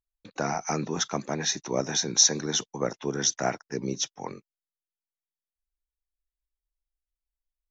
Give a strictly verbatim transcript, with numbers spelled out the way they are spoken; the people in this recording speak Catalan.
L'altar amb dues campanes situades en sengles obertures d'arc de mig punt.